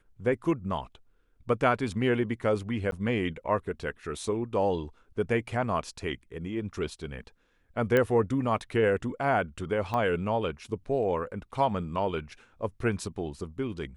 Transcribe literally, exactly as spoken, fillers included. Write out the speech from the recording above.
They could not, but that is merely because we have made architecture so dull that they cannot take any interest in it, and therefore do not care to add to their higher knowledge the poor and common knowledge of principles of building.